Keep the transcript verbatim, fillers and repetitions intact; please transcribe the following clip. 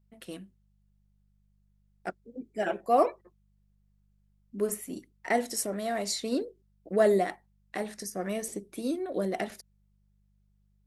كام؟ أقول لك كأرقام. بصي، ألف وتسعمية وعشرين ولا ألف وتسعمية وستين ولا